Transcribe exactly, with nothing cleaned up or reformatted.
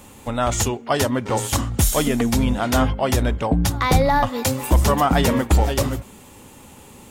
When I saw I am a dog, oh yeah, the win, and now I am a dog. I love it. From I am a call.